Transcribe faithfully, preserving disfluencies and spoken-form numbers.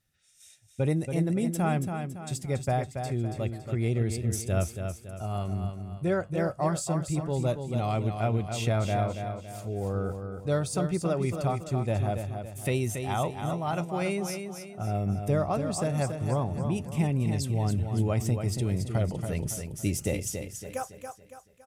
But in, but in, in the meantime, in the meantime just to get back, back to like, like creators and stuff, um, um, there there are some people that you know I would I would shout out for. There are some people that we've talked to that have phased out in a lot of ways. Um, there are others that have grown. Meat Canyon is one who I think is doing incredible things these days.